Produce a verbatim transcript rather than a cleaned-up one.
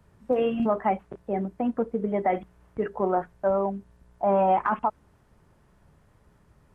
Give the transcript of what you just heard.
tem locais pequenos, sem possibilidade de circulação, é, a falta